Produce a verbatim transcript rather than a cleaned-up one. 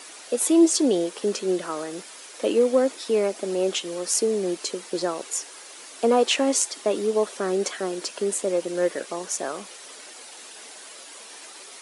It seems to me, continued Holland, that your work here at the mansion will soon lead to results, and I trust that you will find time to consider the murder also.